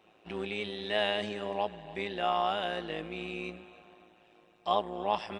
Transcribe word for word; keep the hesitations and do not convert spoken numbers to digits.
لله رب العالمين الرحمن